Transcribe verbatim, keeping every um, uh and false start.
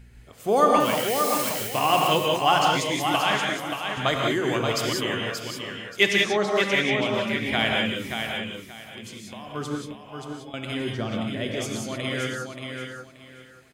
Formerly, Bob Hope Class used to be five. Mike Weir won like one year. It's of course it's anyone that can kind of kind of. Bombers was one here. Johnny Vegas is one here.